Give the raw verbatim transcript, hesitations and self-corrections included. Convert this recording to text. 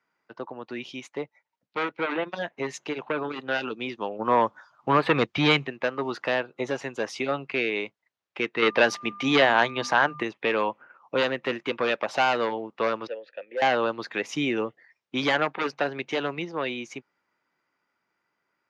Esto como tú dijiste, pero el problema es que el juego no era lo mismo. Uno uno se metía intentando buscar esa sensación que que te transmitía años antes, pero obviamente el tiempo había pasado, todos hemos hemos cambiado, hemos crecido y ya no, pues, transmitía lo mismo y sí